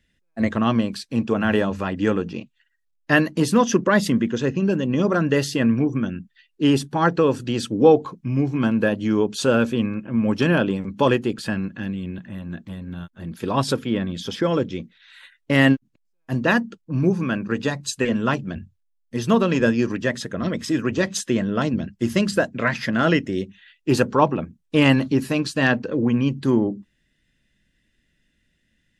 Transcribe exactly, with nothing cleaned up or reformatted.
and economics into an area of ideology. And it's not surprising because I think that the neo-Brandesian movement is part of this woke movement that you observe in more generally in politics and, and in, in, in, uh, in philosophy and in sociology. And, and that movement rejects the Enlightenment. It's not only that it rejects economics, it rejects the Enlightenment. It thinks that rationality is a problem. And it thinks that we need to